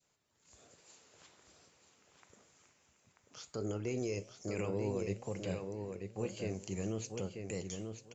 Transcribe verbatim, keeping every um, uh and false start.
установление мирового рекорда восемь девяносто пять